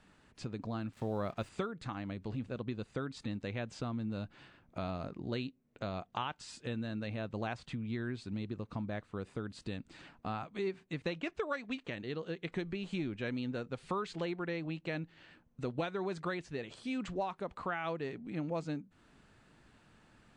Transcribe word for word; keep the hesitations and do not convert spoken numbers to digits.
to the Glen for a, a third time. I believe that'll be the third stint. They had some in the uh, late Uh, aughts, and then they had the last two years, and maybe they'll come back for a third stint. Uh, if if they get the right weekend, it'll it could be huge. I mean, the the first Labor Day weekend, the weather was great, so they had a huge walk up crowd. It, it wasn't